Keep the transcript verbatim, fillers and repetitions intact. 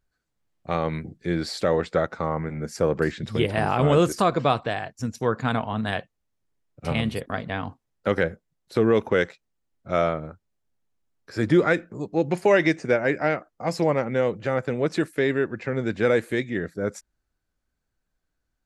um, is Star Wars dot com and the Celebration twenty twenty-five. Yeah, well, let's talk about that since we're kind of on that tangent um, right now. Okay, so real quick, uh, because I do, I well before I get to that, I, I also want to know, Jonathan, what's your favorite Return of the Jedi figure? If that's